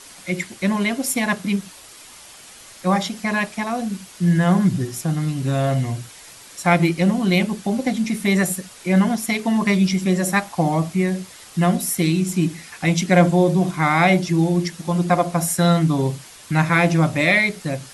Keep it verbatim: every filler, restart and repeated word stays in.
É, tipo, eu não lembro se era a prim... Eu acho que era aquela Nand, se eu não me engano. Sabe? Eu não lembro como que a gente fez essa. Eu não sei como que a gente fez essa cópia. Não sei se a gente gravou do rádio ou, tipo, quando tava passando na rádio aberta.